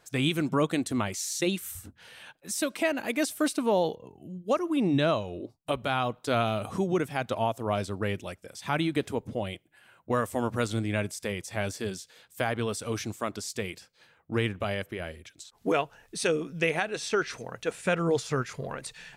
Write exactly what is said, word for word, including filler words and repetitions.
They even broke into my safe. So, Ken, I guess, first of all, what do we know about uh, who would have had to authorize a raid like this? How do you get to a point where a former president of the United States has his fabulous oceanfront estate raided by F B I agents? Well, so they had a search warrant, a federal search warrant.